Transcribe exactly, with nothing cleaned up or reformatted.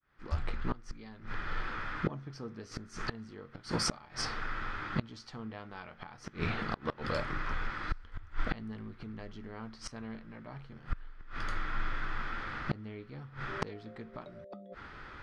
look, once again, one pixel distance and zero pixel size, and just tone down that opacity a little bit. And then we can nudge it around to center it in our document. And there you go. There's a good button.